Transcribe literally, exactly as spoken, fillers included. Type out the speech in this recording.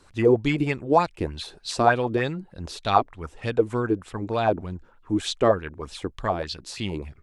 The obedient Watkins sidled in and stopped with head averted from Gladwin, who started with surprise at seeing him.